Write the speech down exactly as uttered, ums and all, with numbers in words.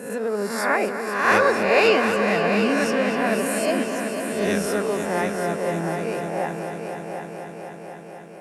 right. Okay, and he was really kind of a circle cracker up there.